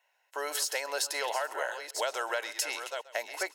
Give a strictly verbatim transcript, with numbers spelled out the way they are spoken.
Proof stainless steel hardware, weather-ready teak, and quick